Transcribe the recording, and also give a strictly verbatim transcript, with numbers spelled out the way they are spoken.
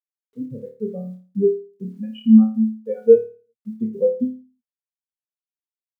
unverwechselbar mit Menschenmassen, Pferde und figurativ